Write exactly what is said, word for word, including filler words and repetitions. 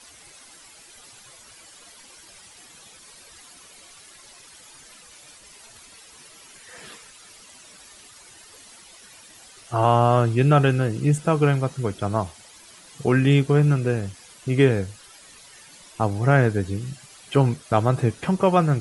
아, 옛날에는 인스타그램 같은 거 있잖아. 올리고 했는데, 이게, 아, 뭐라 해야 되지? 좀 남한테 평가받는